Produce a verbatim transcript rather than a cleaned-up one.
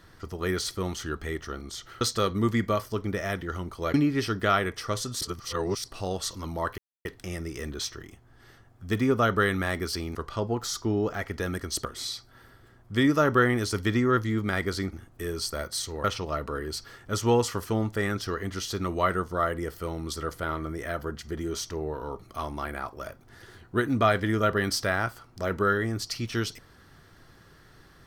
for the latest films for your patrons. Just a movie buff looking to add to your home collection. We need is your guide to trusted Star Wars pulse on the market and the industry. Video Librarian magazine for public, school, academic, and sports. Video Librarian is a video review magazine is that sort special libraries, as well as for film fans who are interested in a wider variety of films that are found in the average video store or online outlet. Written by Video Librarian staff, librarians, teachers,